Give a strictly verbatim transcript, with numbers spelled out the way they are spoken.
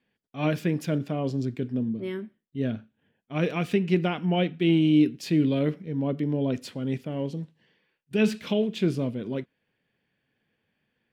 I think ten thousand is a good number. Yeah. Yeah. I, I think that might be too low. It might be more like twenty thousand. There's cultures of it. Like,